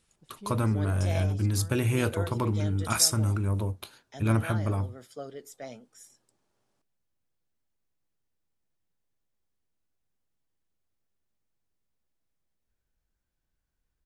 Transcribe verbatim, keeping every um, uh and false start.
كرة القدم آه، يعني بالنسبة لي هي تعتبر من أحسن الرياضات اللي أنا بحب ألعبها.